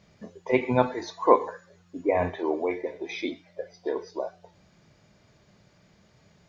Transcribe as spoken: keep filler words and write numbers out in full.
and taking up his crook began to awaken the sheep that still slept.